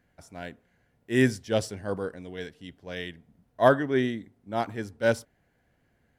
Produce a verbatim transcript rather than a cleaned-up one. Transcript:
last night is Justin Herbert and the way that he played. Arguably not his best